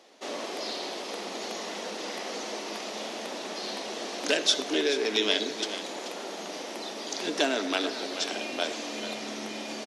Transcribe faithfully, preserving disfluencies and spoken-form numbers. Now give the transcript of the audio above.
That superior element, you cannot manufacture by